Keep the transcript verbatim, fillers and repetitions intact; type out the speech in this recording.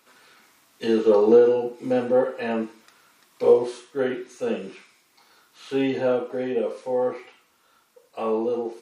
is a little member and boasts great things. See how great a forest a little